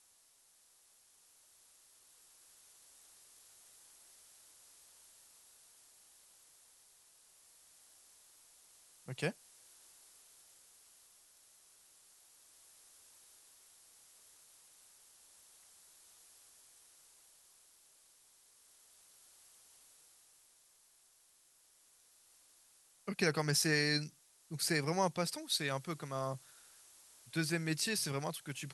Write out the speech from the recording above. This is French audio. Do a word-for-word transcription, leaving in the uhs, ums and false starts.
OK. OK, d'accord, mais c'est donc c'est vraiment un passe-temps ou c'est un peu comme un deuxième métier? C'est vraiment un truc que tu